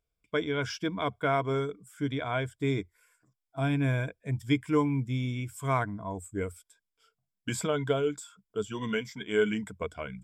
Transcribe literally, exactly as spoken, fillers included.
bei ihrer Stimmabgabe für die AfD. Eine Entwicklung, die Fragen aufwirft. Bislang galt, dass junge Menschen eher linke Parteien